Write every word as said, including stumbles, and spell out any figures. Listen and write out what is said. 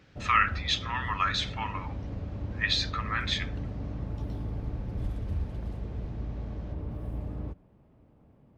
Authorities normalize follow is the convention.